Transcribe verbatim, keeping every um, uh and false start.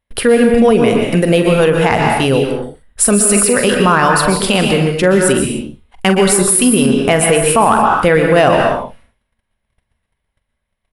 secured employment in the neighborhood of Haddonfield, some six or eight miles from Camden, New Jersey, and were succeeding, as they thought, very well.